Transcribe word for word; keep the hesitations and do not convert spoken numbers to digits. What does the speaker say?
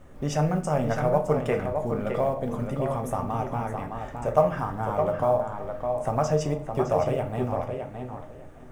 ดิฉันมั่นใจนะครับว่าคนเก่งอย่างคุณแล้วก็เป็นคนที่มีความสามารถมากเนี่ยจะต้องหางานแล้วก็สามารถใช้ชีวิตอยู่ต่อได้อย่างแน่นอน